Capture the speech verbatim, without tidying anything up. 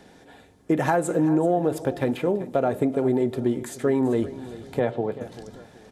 It has enormous potential, but I think that we need to be extremely careful with it.